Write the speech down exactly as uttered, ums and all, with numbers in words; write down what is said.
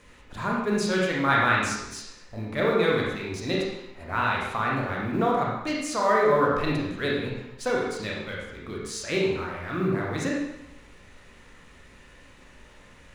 But I've been searching my mind since, and going over things in it, and I find that I'm not a bit sorry or repentant really, so it's no earthly good saying I am, now is it?